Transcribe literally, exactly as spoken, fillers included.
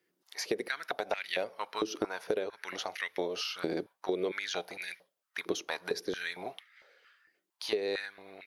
Σχετικά με τα πεντάρια, όπως ανέφερε, έχω πολλούς ανθρώπους που νομίζω ότι είναι τύπος πέντε στη ζωή μου και